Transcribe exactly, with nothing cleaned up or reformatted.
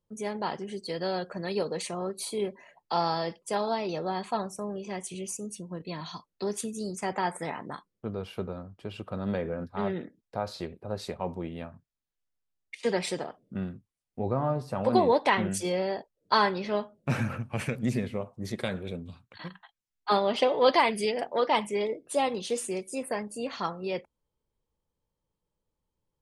间吧，就是觉得可能有的时候去呃郊外野外放松一下，其实心情会变好，多亲近一下大自然吧。是的，是的，就是可能每个人他嗯，他喜他的喜好不一样。是的，是的。嗯，我刚刚想问你，不过我感嗯，觉啊，你说。好的，你请说，你去感觉什么？啊，我说我感觉，我感觉，既然你是学计算机行业